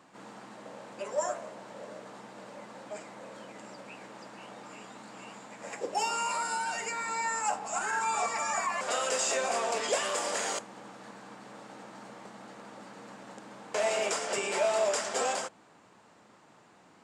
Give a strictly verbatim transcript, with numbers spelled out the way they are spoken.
Did it work? Oh, yeah! On the show, yeah! Radio.